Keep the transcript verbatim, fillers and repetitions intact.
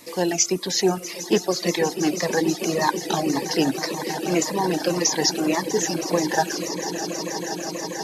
de la institución y posteriormente remitida a una clínica. En este momento nuestro estudiante se encuentra